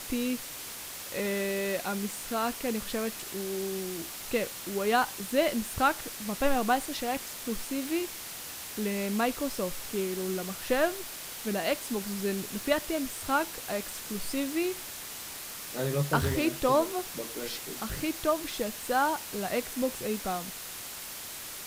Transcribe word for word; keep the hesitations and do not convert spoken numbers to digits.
אותי אה, המשחק, אני חושבת שהוא, כן, הוא היה, זה משחק ב-אלפיים וארבע עשרה שהיה אקסקלוסיבי למייקרוסופט, כאילו למחשב ולאקסבוקס, זה לפי דעתי המשחק האקסקלוסיבי הכי טוב, הכי טוב שיצא לאקסבוקס אי פעם.